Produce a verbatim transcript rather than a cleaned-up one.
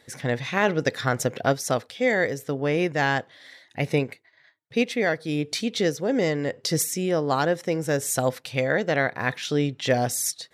kind of had with the concept of self-care is the way that I think patriarchy teaches women to see a lot of things as self-care that are actually just